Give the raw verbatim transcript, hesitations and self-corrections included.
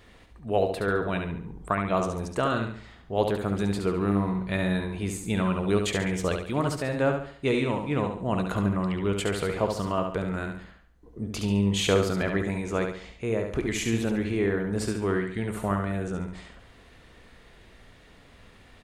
Walter, when Ryan Gosling is done, Walter comes into the room and he's, you know, in a wheelchair and he's like, "You want to stand up? Yeah, you don't, you don't want to come in on your wheelchair." So he helps him up, and then Dean shows him everything. He's like, "Hey, I put your shoes under here, and this is where your uniform is." And